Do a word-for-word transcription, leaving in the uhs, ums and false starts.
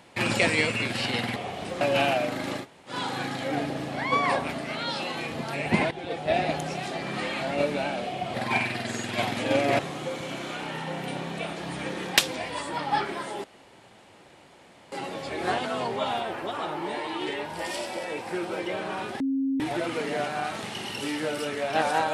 Karaoke shit. Hello. Because I got, because I got, because I got.